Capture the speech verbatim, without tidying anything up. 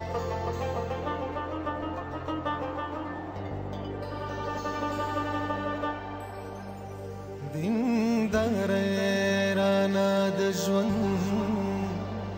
دین دغره رانا د ژوند